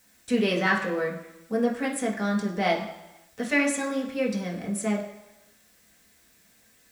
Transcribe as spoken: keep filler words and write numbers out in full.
Two days afterward, when the prince had gone to bed, the fairy suddenly appeared to him and said,